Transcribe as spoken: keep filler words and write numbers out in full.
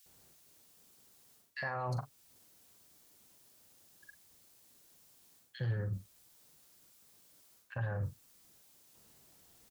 Sao không? Ừm. À.